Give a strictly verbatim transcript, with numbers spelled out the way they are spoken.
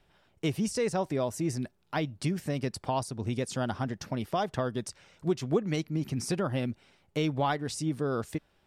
If he stays healthy all season, I do think it's possible he gets around one hundred twenty-five targets, which would make me consider him a wide receiver or